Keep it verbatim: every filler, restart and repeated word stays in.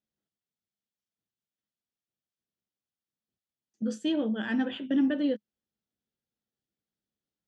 بُصّي، هو أنا باحب أنام بدري